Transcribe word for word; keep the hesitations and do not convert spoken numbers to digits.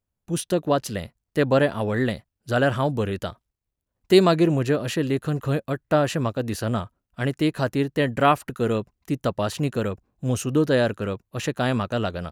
पुस्तक वाचलें, तें बरें आवडलें, जाल्यार हांव बरयतां. तें मागीर म्हजें अशें लेखन खंय अडटा अशें म्हाका दिसना आनी तेखातीर तें ड्राफ्ट करप, ती तपासणी करप, मसुदो तयार करप अशें कांय म्हाका लागना